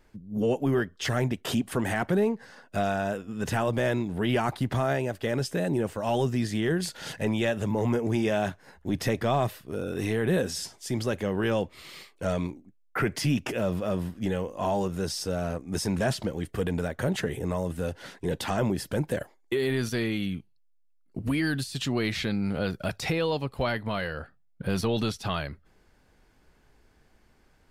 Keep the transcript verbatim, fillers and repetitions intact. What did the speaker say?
what we were trying to keep from happening, uh, the Taliban reoccupying Afghanistan, you know, for all of these years. And yet the moment we uh, we take off, uh, here it is. It seems like a real um, critique of, of, you know, all of this uh, this investment we've put into that country and all of the, you know, time we've spent there. It is a weird situation, a, a tale of a quagmire as old as time.